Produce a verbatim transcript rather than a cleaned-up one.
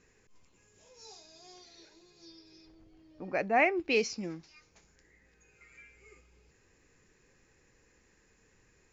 Угадаем песню?